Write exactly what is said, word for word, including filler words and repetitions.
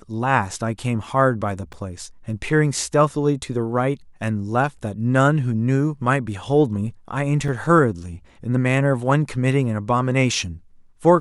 At last I came hard by the place, and peering stealthily to the right and left that none who knew might behold me, I entered hurriedly, in the manner of one committing an abomination.